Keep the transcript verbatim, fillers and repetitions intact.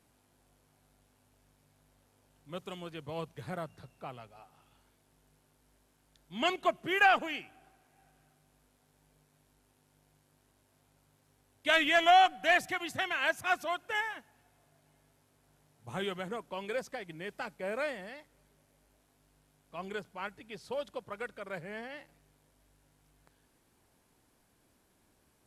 मित्र, मुझे बहुत गहरा धक्का लगा, मन को पीड़ा हुई। क्या ये लोग देश के विषय में ऐसा सोचते हैं? भाइयों बहनों, कांग्रेस का एक नेता कह रहे हैं, कांग्रेस पार्टी की सोच को प्रकट कर रहे हैं